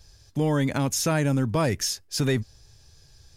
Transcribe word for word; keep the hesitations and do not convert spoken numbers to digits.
flooring outside on their bikes, so they've